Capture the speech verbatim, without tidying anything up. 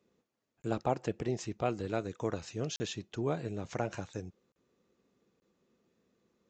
La parte principal de la decoración se sitúa en la franja central.